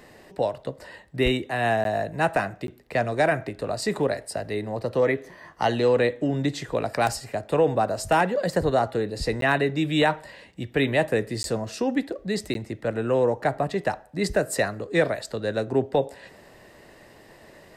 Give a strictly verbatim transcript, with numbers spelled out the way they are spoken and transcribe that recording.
supporto dei eh, natanti che hanno garantito la sicurezza dei nuotatori. Alle ore undici, con la classica tromba da stadio, è stato dato il segnale di via. I primi atleti si sono subito distinti per le loro capacità, distanziando il resto del gruppo.